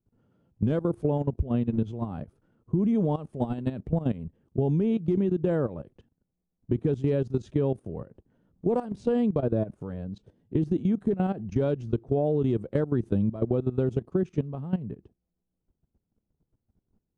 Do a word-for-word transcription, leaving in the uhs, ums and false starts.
Never flown a plane in his life. Who do you want flying that plane? Well, me, give me the derelict, because he has the skill for it. What I'm saying by that, friends, is that you cannot judge the quality of everything by whether there's a Christian behind it.